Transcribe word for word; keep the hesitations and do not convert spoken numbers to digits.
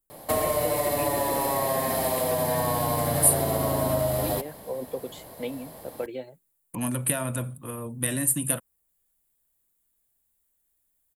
है और तो कुछ नहीं है, सब बढ़िया है। तो मतलब क्या, मतलब बैलेंस नहीं कर